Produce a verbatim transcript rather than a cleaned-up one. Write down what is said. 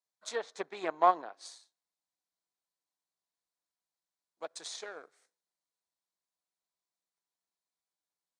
just to be among us, but to serve.